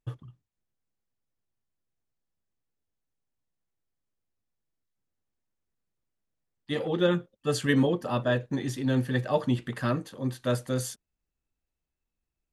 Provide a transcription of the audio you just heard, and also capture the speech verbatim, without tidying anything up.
Ja, oder das Remote-Arbeiten ist Ihnen vielleicht auch nicht bekannt und dass das